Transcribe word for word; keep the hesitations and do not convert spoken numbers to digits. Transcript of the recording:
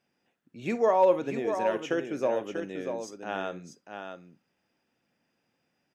You were all over the you news, and our church was all over the news. Um, um,